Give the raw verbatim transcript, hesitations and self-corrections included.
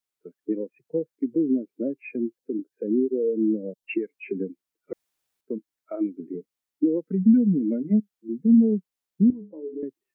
Василковский был назначен, санкционирован Черчиллем Англии, но в определенный момент вздумал не выполнять